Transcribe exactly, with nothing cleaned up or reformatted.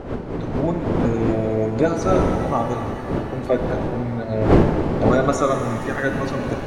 تكون آآ جاهزة أكون عاملها، تكون فكة، تكون لو هي مثلًا في حاجات مثلًا